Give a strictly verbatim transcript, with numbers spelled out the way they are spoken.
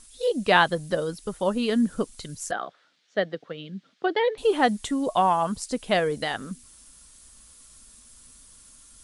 "He gathered those before he unhooked himself," said the Queen, "for then he had two arms to carry them."